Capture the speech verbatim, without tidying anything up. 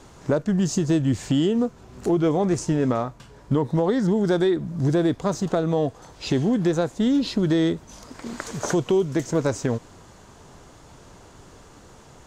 la publicité du film au devant des cinémas. Donc Maurice, vous, vous avez, vous avez principalement chez vous des affiches ou des photos d'exploitation?